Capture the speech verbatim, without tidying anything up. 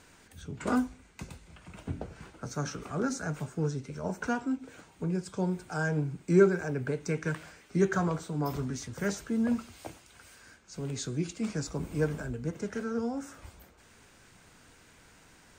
Super. Das war schon alles. Einfach vorsichtig aufklappen. Und jetzt kommt ein, irgendeine Bettdecke. Hier kann man es nochmal so ein bisschen festbinden. Das ist aber nicht so wichtig. Jetzt kommt irgendeine Bettdecke da drauf.